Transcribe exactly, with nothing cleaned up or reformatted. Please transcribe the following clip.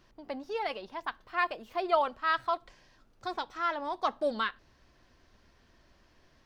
มันเป็นที่อะไรกับอีกแค่ซักผ้ากับอีกแค่โยนผ้าเข้าเครื่องซักผ้าแล้วมันก็กดปุ่มอะ